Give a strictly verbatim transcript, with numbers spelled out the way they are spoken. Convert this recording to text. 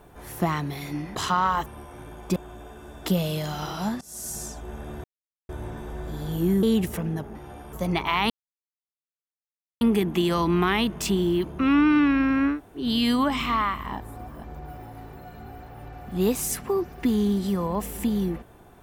famine, path, chaos. You aid from the then angered the Almighty. Mmm, you have. This will be your future.